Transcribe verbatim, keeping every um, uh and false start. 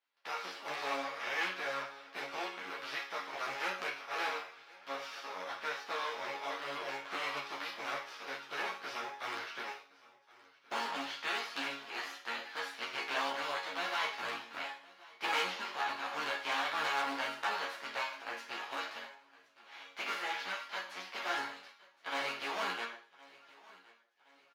Das ist unser Held, der den Tod besiegt hat und dann wirklich alle, was Orchester und Orgel und Chöre zu bieten hat, mit Triumphgesang angestimmt. Unumstößlich ist der christliche Glaube heute bei weitem nicht mehr. Die Menschen vor ein paar hundert Jahren haben ganz anders gedacht als wir heute. Die Gesellschaft hat sich gewandelt. Religion wird